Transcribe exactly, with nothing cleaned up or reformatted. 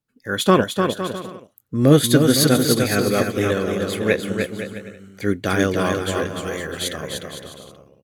Aristotle. Aristotle. Aristotle. Most of the stuff that we have about Plato is written through dialogue by Aristotle.